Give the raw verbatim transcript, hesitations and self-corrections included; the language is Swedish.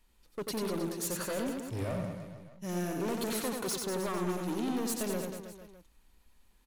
få tillgång till sig själv. Ja. Eh, lägga fokus på vad man vill istället